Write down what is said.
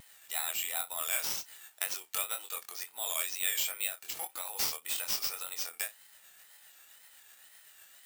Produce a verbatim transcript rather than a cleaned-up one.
Ázsiában lesz. Ezúttal bemutatkozik Malajzia, és emiatt sokkal hosszabb is lesz a szezon, de